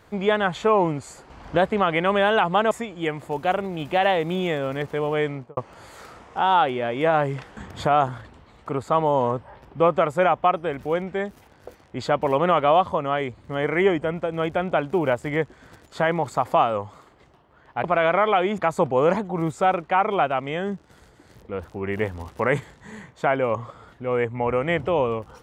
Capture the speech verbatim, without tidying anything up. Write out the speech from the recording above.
Indiana Jones. Lástima que no me dan las manos y enfocar mi cara de miedo en este momento. Ay, ay, ay. Ya cruzamos dos terceras partes del puente y ya por lo menos acá abajo no hay, no hay río y tanta, no hay tanta altura, así que ya hemos zafado. Aquí para agarrar la bici, ¿acaso podrá cruzar Carla también? Lo descubriremos. Por ahí ya lo, lo desmoroné todo.